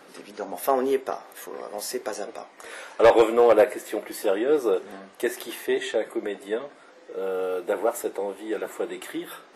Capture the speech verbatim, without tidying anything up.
évidemment. Enfin, on n'y est pas. Il faut avancer pas à pas. Alors revenons à la question plus sérieuse. Mmh. Qu'est-ce qui fait chez un comédien euh, d'avoir cette envie à la fois d'écrire